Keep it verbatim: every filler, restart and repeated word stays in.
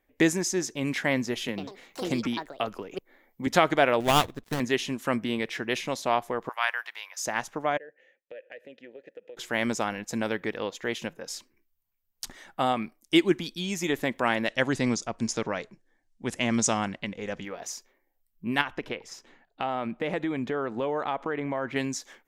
businesses in transition can, can be, be ugly. ugly. We talk about it a lot with the transition from being a traditional software provider to being a SaaS provider, but I think you look at the books for Amazon and it's another good illustration of this. Um, it would be easy to think, Brian, that everything was up and to the right with Amazon and A W S. Not the case. Um, they had to endure lower operating margins